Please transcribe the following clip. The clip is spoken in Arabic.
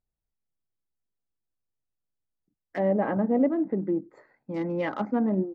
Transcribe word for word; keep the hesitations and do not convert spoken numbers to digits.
آه لا، انا غالبا في البيت. يعني اصلا